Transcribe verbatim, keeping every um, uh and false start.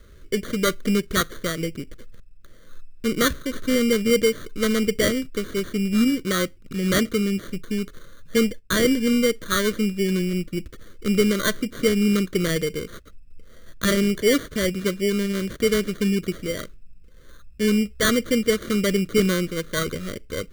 und zuletzt genug Platz für alle gibt. Und noch frustrierender wird es, wenn man bedenkt, dass es in Wien laut Momentum-Institut rund hunderttausend Wohnungen gibt, in denen offiziell niemand gemeldet ist. Ein Großteil dieser Wohnungen steht also vermutlich leer. Und damit sind wir schon bei dem Thema unserer Folge heute.